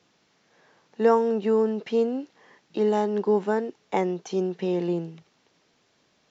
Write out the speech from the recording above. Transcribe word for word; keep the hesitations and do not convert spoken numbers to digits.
Leong Yoon Pin Elangovan and Tin Pei Ling